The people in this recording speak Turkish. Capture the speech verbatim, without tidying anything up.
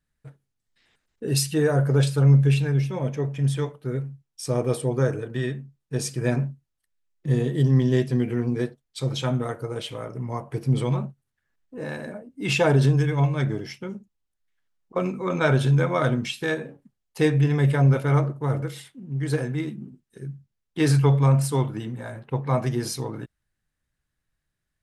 Eski arkadaşlarımın peşine düştüm ama çok kimse yoktu. Sağda soldaydılar. Bir eskiden e, İl Milli Eğitim Müdürlüğü'nde çalışan bir arkadaş vardı. Muhabbetimiz ona. E, iş haricinde bir onunla görüştüm. Onun, onun haricinde malum işte tebdili mekanda ferahlık vardır. Güzel bir e, gezi toplantısı oldu diyeyim yani. Toplantı gezisi oldu diyeyim.